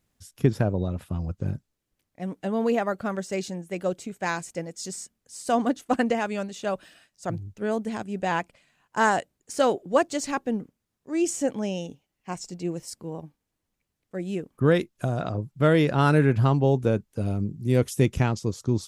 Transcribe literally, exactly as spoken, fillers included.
Kids have a lot of fun with that. And and when we have our conversations, they go too fast, and it's just so much fun to have you on the show. So I'm mm-hmm. thrilled to have you back. Uh, so what just happened recently has to do with school for you? Great. Uh, very honored and humbled that um, New York State Council of School